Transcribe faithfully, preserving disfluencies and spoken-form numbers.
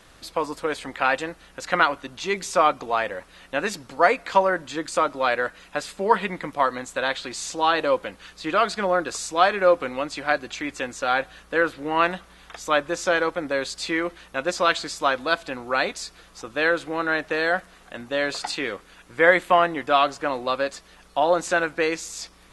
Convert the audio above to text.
Puzzle Toys from Kaijin has come out with the Jigsaw Glider. Now this bright colored Jigsaw Glider has four hidden compartments that actually slide open. So your dog's going to learn to slide it open once you hide the treats inside. There's one. Slide this side open. There's two. Now this will actually slide left and right. So there's one right there, and there's two. Very fun. Your dog's going to love it. All incentive based.